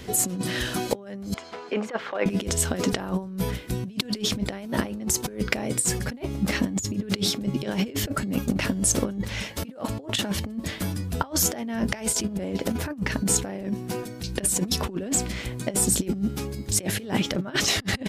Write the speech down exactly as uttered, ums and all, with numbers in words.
Und in dieser Folge geht es heute darum, wie du dich mit deinen eigenen Spirit Guides connecten kannst, wie du dich mit ihrer Hilfe connecten kannst und wie du auch Botschaften aus deiner geistigen Welt empfangen kannst, weil das ziemlich cool ist, es das Leben sehr viel leichter macht,